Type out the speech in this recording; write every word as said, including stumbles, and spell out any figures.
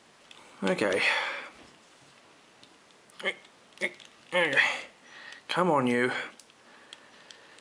Okay. Okay. Come on, you.